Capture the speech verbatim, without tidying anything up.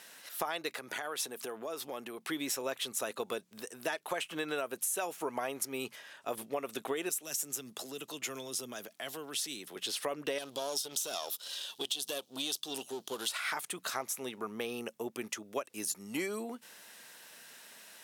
find a comparison, if there was one, to a previous election cycle, but th- that question in and of itself reminds me of one of the greatest lessons in political journalism I've ever received, which is from Dan Balls himself, which is that we as political reporters have to constantly remain open to what is new